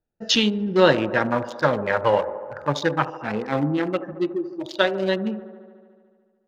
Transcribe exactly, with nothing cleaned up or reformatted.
Ti'n ddweud am Awstralia ddoe, achos efallai awn ni am ychydig wythnosau eleni?